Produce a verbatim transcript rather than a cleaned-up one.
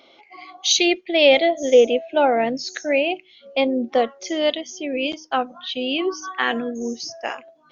She played Lady Florence Craye in the third series of "Jeeves and Wooster".